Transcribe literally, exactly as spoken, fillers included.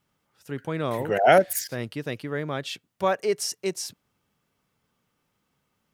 three point oh. Congrats. Thank you. Thank you very much. But it's it's